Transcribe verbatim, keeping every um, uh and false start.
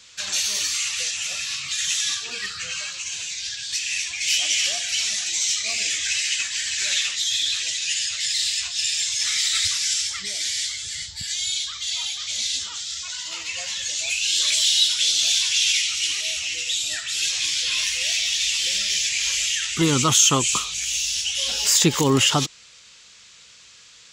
প্রিয় দর্শক, শ্রীকোল